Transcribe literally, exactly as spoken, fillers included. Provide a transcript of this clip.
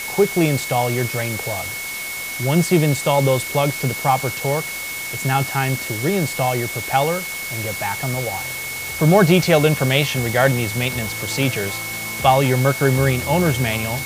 quickly install your drain plug. Once you've installed those plugs to the proper torque, it's now time to reinstall your propeller and get back on the water. For more detailed information regarding these maintenance procedures, follow your Mercury Marine Owner's Manual